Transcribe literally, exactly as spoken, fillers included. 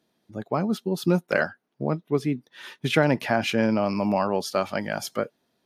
Like, why was Will Smith there? What was he? He's trying to cash in on the Marvel stuff, I guess. But